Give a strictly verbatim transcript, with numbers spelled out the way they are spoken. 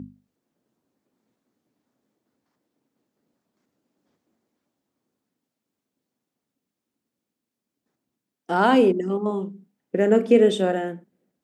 Ay, no, pero no quiero llorar.